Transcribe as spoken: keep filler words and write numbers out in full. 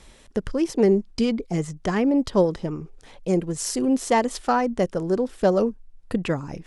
The policeman did as Diamond told him, and was soon satisfied that the little fellow could drive.